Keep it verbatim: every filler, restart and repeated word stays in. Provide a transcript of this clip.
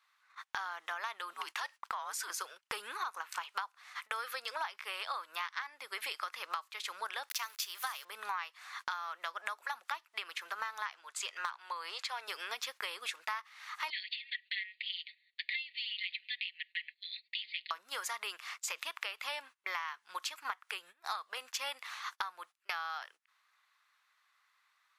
À, đó là đồ nội thất có sử dụng kính hoặc là vải bọc. Đối với những loại ghế ở nhà ăn thì quý vị có thể bọc cho chúng một lớp trang trí vải ở bên ngoài. À, đó, đó cũng là một cách để mà chúng ta mang lại một diện mạo mới cho những chiếc ghế của chúng ta. Hay là ở trên mặt bàn thì thay vì là chúng ta để mặt bàn gỗ thì sẽ có nhiều gia đình sẽ thiết kế thêm là một chiếc mặt kính ở bên trên, à, một... Uh,